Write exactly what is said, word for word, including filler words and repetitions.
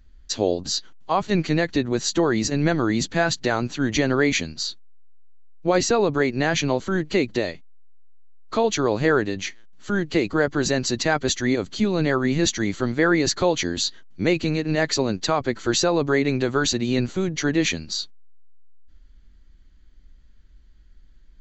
households, often connected with stories and memories passed down through generations. Why celebrate National Fruitcake Day? Cultural heritage. Fruitcake represents a tapestry of culinary history from various cultures, making it an excellent topic for celebrating diversity in food traditions.